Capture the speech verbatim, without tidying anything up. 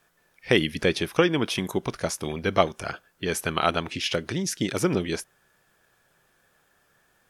Hej, witajcie w kolejnym odcinku podcastu Debauta. Jestem Adam Kiszczak-Gliński, a ze mną jest...